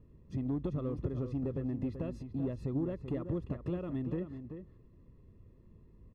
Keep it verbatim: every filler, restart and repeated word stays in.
indultos a los presos independentistas y asegura que apuesta claramente